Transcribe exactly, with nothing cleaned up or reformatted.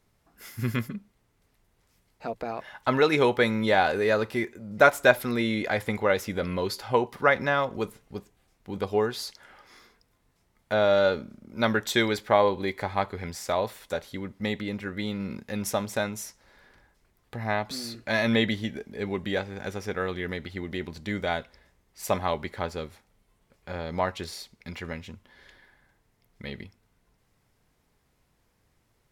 help out. I'm really hoping, yeah, yeah, like that's definitely I think where I see the most hope right now with with, with the horse. Uh, number two is probably Kahaku himself, that he would maybe intervene in some sense, perhaps, mm. and maybe he it would be, as I said earlier, maybe he would be able to do that somehow because of uh, March's intervention, maybe.